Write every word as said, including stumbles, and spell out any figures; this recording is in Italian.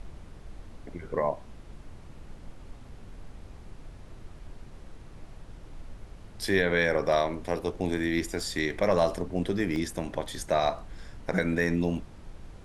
Il Pro. Sì, è vero, da un certo punto di vista sì, però dall'altro punto di vista un po' ci sta rendendo un